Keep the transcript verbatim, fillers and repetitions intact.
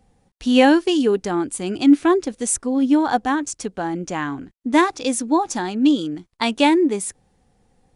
P O V you're dancing in front of the school you're about to burn down. That is what I mean. Again, this